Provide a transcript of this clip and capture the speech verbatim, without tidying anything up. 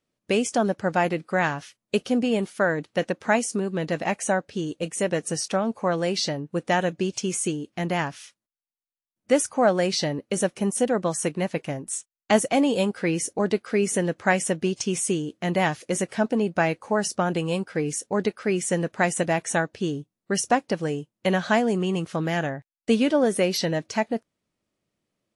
Based on the provided graph, it can be inferred that the price movement of X R P exhibits a strong correlation with that of B T C and F. This correlation is of considerable significance, as any increase or decrease in the price of B T C and F is accompanied by a corresponding increase or decrease in the price of X R P, respectively, in a highly meaningful manner. The utilization of technical